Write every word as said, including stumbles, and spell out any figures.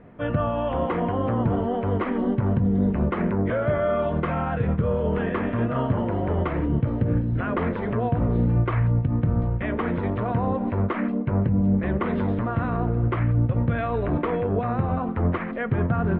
Girl got it going on. Now when she walks, and when she talks, and when she smiles, the fellas go wild. Everybody's